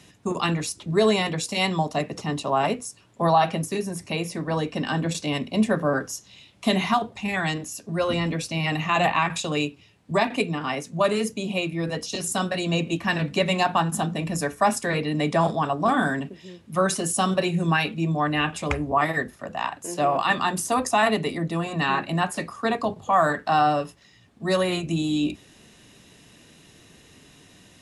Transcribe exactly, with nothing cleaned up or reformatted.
who under, really understand multi-potentialites, or like in Susan's case, who really can understand introverts, can help parents really understand how to actually recognize what is behavior that's just somebody maybe kind of giving up on something because they're frustrated and they don't want to learn, mm-hmm. versus somebody who might be more naturally wired for that. Mm-hmm. So I'm I'm so excited that you're doing that, and that's a critical part of really the